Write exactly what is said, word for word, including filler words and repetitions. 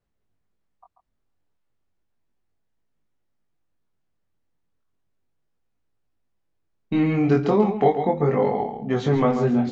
Mm, de todo un poco, pero yo soy más de las